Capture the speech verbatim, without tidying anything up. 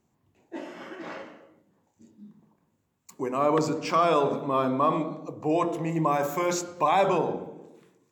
When I was a child, my mum bought me my first Bible.